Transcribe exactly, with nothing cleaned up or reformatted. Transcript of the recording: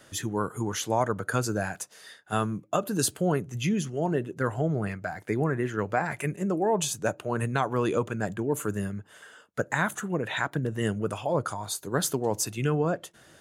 who were who were slaughtered because of that. Um, up to this point, the Jews wanted their homeland back. They wanted Israel back. And, and the world just at that point had not really opened that door for them. But after what had happened to them with the Holocaust, the rest of the world said, you know what?